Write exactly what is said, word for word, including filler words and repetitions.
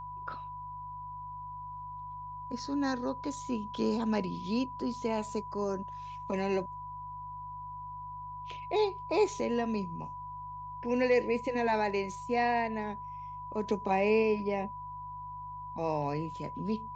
Es un arroz que sí, que es amarillito y se hace con, bueno, lo, eh, ese es lo mismo. Que uno le dicen a la valenciana, otro paella. Oh, hija, ¿viste?